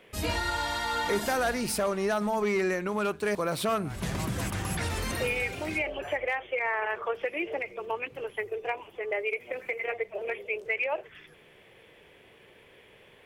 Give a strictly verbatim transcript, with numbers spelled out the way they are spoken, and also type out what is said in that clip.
Está Larisa, unidad móvil número tres, corazón. Eh, muy bien, muchas gracias, José Luis. En estos momentos nos encontramos en la Dirección General de Comercio Interior,